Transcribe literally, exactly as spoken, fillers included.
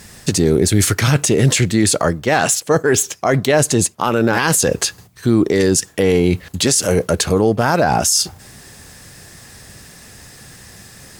to do is we forgot to introduce our guest first. Our guest is Anna Nassett, who is a just a, a total badass.